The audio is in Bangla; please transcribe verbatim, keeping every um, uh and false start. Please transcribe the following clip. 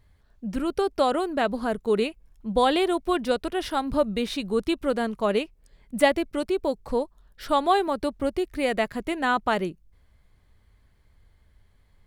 দ্রুত ত্বরণ ব্যবহার করে বলের ওপর যতটা সম্ভব বেশি গতি প্রদান করে, যাতে প্রতিপক্ষ সময়মতো প্রতিক্রিয়া দেখাতে না পারে।